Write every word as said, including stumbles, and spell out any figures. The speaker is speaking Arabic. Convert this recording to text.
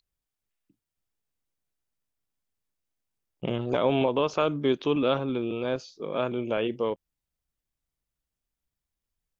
مم. لا، الموضوع ساعات بيطول أهل الناس وأهل اللعيبة.